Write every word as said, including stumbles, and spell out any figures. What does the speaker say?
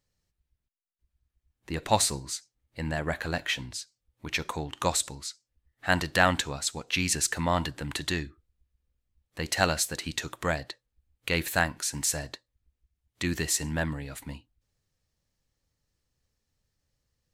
The apostles, in their recollections, which are called Gospels, handed down to us what Jesus commanded them to do. They tell us that he took bread, gave thanks and said, "Do this in memory of me."